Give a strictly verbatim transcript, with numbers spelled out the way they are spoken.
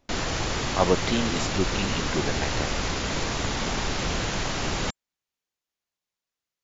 Our team is looking into the matter.